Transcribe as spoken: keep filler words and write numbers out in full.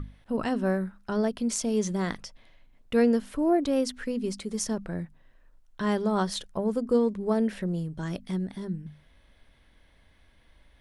However, all I can say is that, during the four days previous to the supper, I lost all the gold won for me by M M